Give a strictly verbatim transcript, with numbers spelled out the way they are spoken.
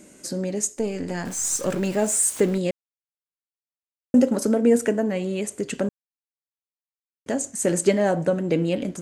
Asumir este, las hormigas de miel. Como son hormigas que andan ahí este, chupando, se les llena el abdomen de miel, entonces